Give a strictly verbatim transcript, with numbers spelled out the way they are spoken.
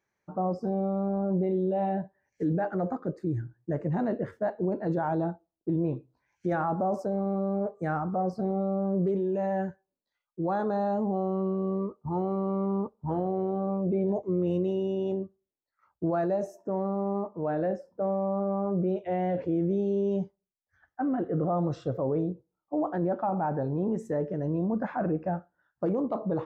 معتصم بالله الباء نطقت فيها، لكن هنا الإخفاء وين أجى على الميم. يعتصم يعتصم بالله وما هم هم هم بمؤمنين ولستم ولستم بآخذيه. أما الإدغام الشفوي هو أن يقع بعد الميم الساكنة ميم متحركة فينطق بالحرف